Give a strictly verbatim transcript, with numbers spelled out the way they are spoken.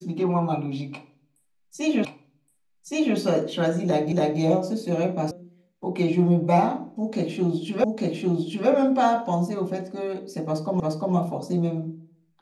Expliquez-moi ma logique. Si je, si je choisis la, la guerre, ce serait parce que, ok, je me bats pour quelque chose. Je vais pour quelque chose. Je ne vais même pas penser au fait que c'est parce qu'on parce qu'on m'a forcé même